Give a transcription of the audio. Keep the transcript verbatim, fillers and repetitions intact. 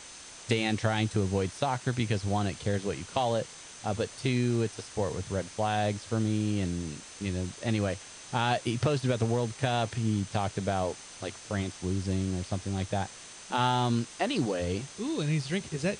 Dan trying to avoid soccer because, one, it cares what you call it, uh, but two, it's a sport with red flags for me. And, you know, anyway, uh, he posted about the World Cup. He talked about like France losing or something like that. Um, anyway. Ooh, and he's drinking. Is that